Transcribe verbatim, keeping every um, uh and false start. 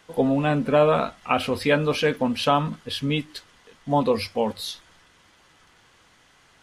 como una entrada asociándose con Sam Schmidt Motorsports.